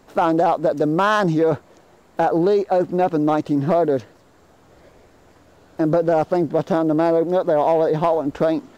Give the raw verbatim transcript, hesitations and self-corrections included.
found out that the mine here at Lee opened up in nineteen hundred. And but I think by the time the mine opened up, they were already hauling train,